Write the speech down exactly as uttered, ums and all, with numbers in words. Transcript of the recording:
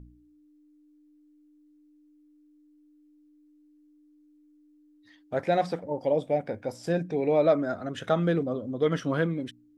هتلاقي نفسك اه خلاص بقى ك- كسلت، واللي هو لا، ما- انا مش هكمل، والموضوع مش مهم، مش